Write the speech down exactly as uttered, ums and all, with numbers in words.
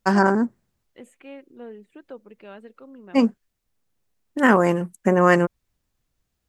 Ajá. Es que lo disfruto porque va a ser con mi Sí. mamá. Ah, bueno, bueno, bueno.